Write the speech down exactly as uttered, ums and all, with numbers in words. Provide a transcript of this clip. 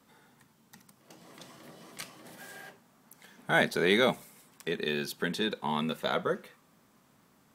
Alright, so there you go. It is printed on the fabric.